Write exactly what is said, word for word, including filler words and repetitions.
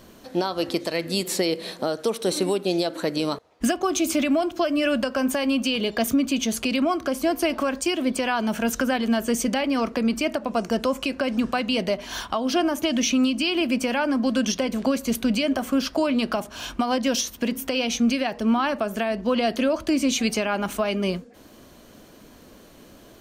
Навыки, традиции, то, что сегодня необходимо. Закончить ремонт планируют до конца недели. Косметический ремонт коснется и квартир ветеранов, рассказали на заседании оргкомитета по подготовке ко Дню Победы. А уже на следующей неделе ветераны будут ждать в гости студентов и школьников. Молодежь с предстоящим девятым мая поздравит более трех тысяч ветеранов войны.